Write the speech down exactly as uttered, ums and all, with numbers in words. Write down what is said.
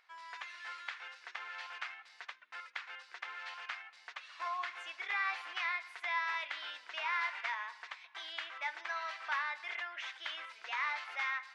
Хоть и дразнятся ребята, и давно подружки злятся.